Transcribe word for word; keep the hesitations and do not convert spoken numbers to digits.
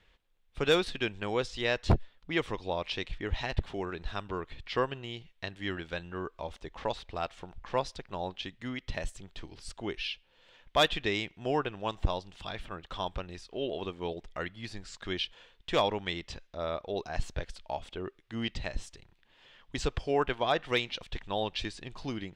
For those who don't know us yet, we are Froglogic. We are headquartered in Hamburg, Germany, and we are the vendor of the cross-platform, cross-technology G U I testing tool Squish. By today, more than one thousand five hundred companies all over the world are using Squish to automate uh, all aspects of their G U I testing. We support a wide range of technologies including